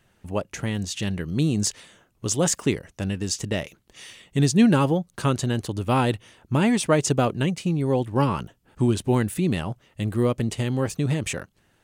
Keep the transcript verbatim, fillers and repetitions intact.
what transgender means was less clear than it is today. In his new novel, Continental Divide, Myers writes about nineteen-year-old Ron, who was born female and grew up in Tamworth, New Hampshire.